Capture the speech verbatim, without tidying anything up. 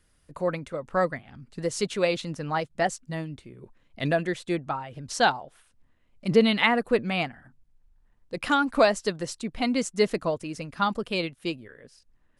according to a program, to the situations in life best known to and understood by himself, and in an adequate manner. The conquest of the stupendous difficulties and complicated figures,